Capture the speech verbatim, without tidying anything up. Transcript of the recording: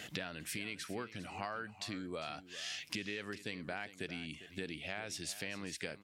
down in Phoenix, working hard to uh, get everything back that he that he has. His family's got